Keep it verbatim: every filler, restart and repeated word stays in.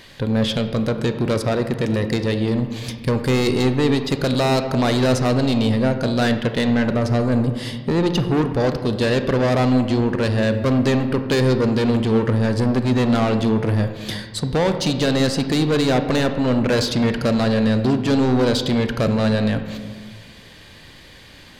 International ਪੱਧਰ 'ਤੇ ਪੂਰਾ ਸਾਰੇ ਕਿਤੇ ਲੈ ਕੇ ਜਾਈਏ ਇਹਨੂੰ, ਕਿਉਂਕਿ ਇਹਦੇ ਵਿੱਚ ਇਕੱਲਾ ਕਮਾਈ ਦਾ ਸਾਧਨ ਹੀ ਨਹੀਂ ਹੈਗਾ, ਇਕੱਲਾ ਐਂਟਰਟੇਨਮੈਂਟ ਦਾ ਸਾਧਨ ਨਹੀਂ, ਇਹਦੇ ਵਿੱਚ ਹੋਰ ਬਹੁਤ ਕੁਝ ਹੈ। ਇਹ ਪਰਿਵਾਰਾਂ ਨੂੰ ਜੋੜ ਰਿਹਾ ਹੈ, ਬੰਦੇ ਨੂੰ, ਟੁੱਟੇ ਹੋਏ ਬੰਦੇ ਨੂੰ ਜੋੜ ਰਿਹਾ, ਜ਼ਿੰਦਗੀ ਦੇ ਨਾਲ ਜੋੜ ਰਿਹਾ। ਸੋ ਬਹੁਤ ਚੀਜ਼ਾਂ ਨੇ, ਅਸੀਂ ਕਈ ਵਾਰੀ ਆਪਣੇ ਆਪ ਨੂੰ ਅੰਡਰ ਐਸਟੀਮੇਟ ਕਰਨਾ ਜਾਂਦੇ ਹਾਂ, ਦੂਜੇ ਨੂੰ ਓਵਰ ਐਸਟੀਮੇਟ ਕਰਨਾ ਜਾਂਦੇ ਹਾਂ।